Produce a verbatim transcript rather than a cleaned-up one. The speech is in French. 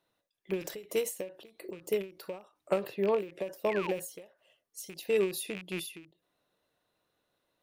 Le traité s'applique au territoire, incluant les plates-formes glaciaires, situées au sud du sud.